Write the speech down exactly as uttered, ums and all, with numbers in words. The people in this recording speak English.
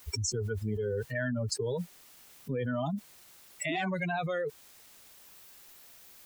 Conservative leader Erin O'Toole later on. And yeah. we're going to have our